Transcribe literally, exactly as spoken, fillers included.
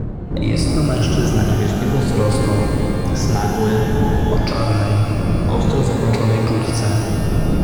Jest to mężczyzna niebieskiego wzrostu, smagły, o czarnej, ostro zakończonej czubce.